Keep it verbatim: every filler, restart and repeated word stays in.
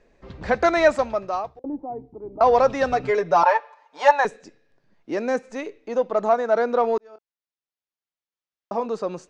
ಘಟನೆಯ ಸಂಬಂಧ ಪೊಲೀಸ್ ಆಯುಕ್ತರಿಂದ ವರದಿಯನ್ನ ಕೇಳಿದ್ದಾರೆ N S G. N S G ಇದು ಪ್ರಧಾನಿ ನರೇಂದ್ರ ಮೋದಿ ಅವರ ಒಂದು ಸಂಸ್ಥೆ.